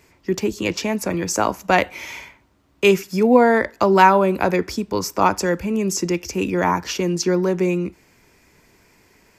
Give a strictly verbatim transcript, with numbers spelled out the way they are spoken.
you're taking a chance on yourself. But if you're allowing other people's thoughts or opinions to dictate your actions, you're living